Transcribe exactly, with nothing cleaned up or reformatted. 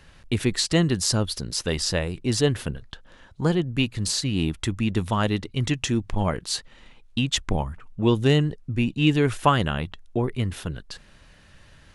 If extended substance, they say, is infinite, let it be conceived to be divided into two parts. Each part will then be either finite or infinite.